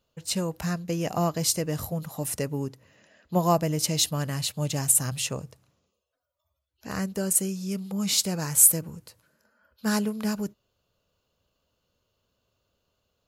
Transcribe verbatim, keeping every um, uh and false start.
چه و پنبه آغشته به خون خفته بود مقابل چشمانش مجسم شد. به اندازه یه مشت بسته بود. معلوم نبود